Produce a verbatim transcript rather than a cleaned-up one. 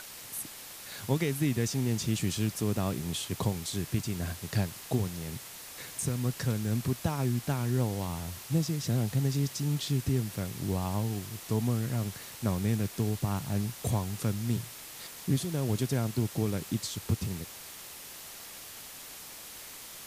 我给自己的信念期许是做到饮食控制，毕竟呢、啊，你看过年怎么可能不大鱼大肉啊？那些想想看，那些精致淀粉，哇哦，多么让脑内的多巴胺狂分泌。于是呢，我就这样度过了一直不停的。